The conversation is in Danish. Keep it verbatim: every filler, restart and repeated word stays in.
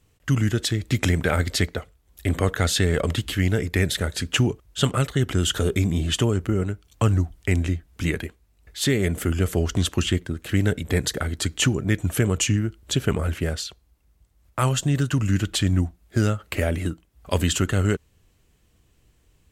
Du lytter til De Glemte Arkitekter, en podcastserie om de kvinder i dansk arkitektur, som aldrig er blevet skrevet ind i historiebøgerne, og nu endelig bliver det. Serien følger forskningsprojektet Kvinder i dansk arkitektur nitten femogtyve til femoghalvfjerds. Afsnittet, du lytter til nu, hedder Kærlighed, og hvis du ikke har hørt